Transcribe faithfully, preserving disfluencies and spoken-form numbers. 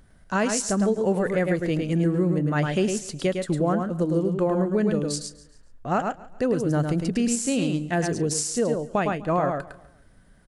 I stumbled over everything in the room in my haste to get to one of the little dormer windows, but there was nothing to be seen, as it was still quite dark.